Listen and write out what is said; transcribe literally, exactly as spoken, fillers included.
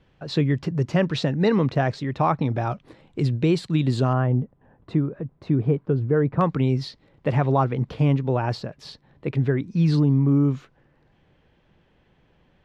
So your t- the ten percent minimum tax that you're talking about is basically designed to uh, to hit those very companies that have a lot of intangible assets that can very easily move